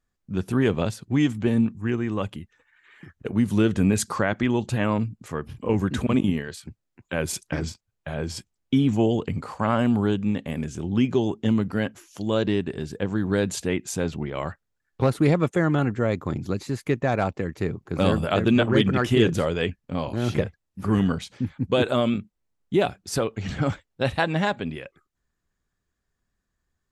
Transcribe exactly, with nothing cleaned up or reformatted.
the three of us, we've been really lucky that we've lived in this crappy little town for over twenty years as, as, as evil and crime ridden and as illegal immigrant flooded as every red state says we are. Plus, we have a fair amount of drag queens. Let's just get that out there too. Because oh, they're, they're, they're not reading the kids, kids, are they? Oh, okay. Shit. Groomers. But um, yeah. So you know that hadn't happened yet.